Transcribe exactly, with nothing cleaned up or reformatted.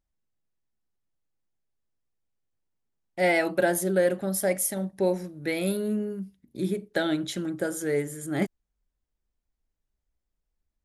É, o brasileiro consegue ser um povo bem irritante muitas vezes, né?